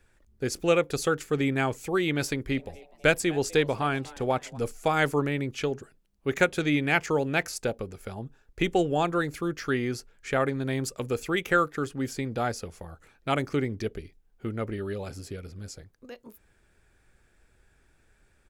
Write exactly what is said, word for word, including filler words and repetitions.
They split up to search for the now three missing people. Betsy will stay behind to watch the five remaining children. We cut to the natural next step of the film, people wandering through trees, shouting the names of the three characters we've seen die so far, not including Dippy, who nobody realizes yet is missing.